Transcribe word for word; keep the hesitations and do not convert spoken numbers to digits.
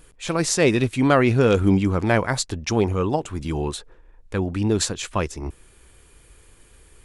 Shall I say that if you marry her whom you have now asked to join her lot with yours, there will be no such fighting?"